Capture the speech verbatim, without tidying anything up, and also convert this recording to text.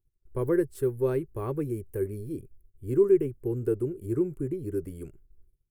பவழச் செவ்வாய் பாவையைத் தழீஇ இருளிடைப் போந்ததும் இரும்பிடி இறுதியும்